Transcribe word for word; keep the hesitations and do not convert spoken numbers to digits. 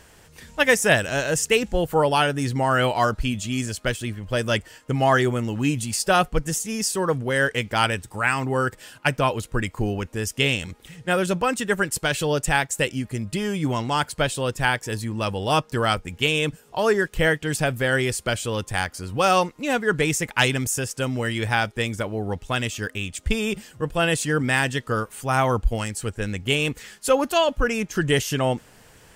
Like I said, a, a staple for a lot of these Mario R P Gs, especially if you played like the Mario and Luigi stuff, but to see sort of where it got its groundwork, I thought was pretty cool with this game. Now, there's a bunch of different special attacks that you can do. You unlock special attacks as you level up throughout the game. All of your characters have various special attacks as well. You have your basic item system where you have things that will replenish your H P, replenish your magic or flower points within the game. So it's all pretty traditional.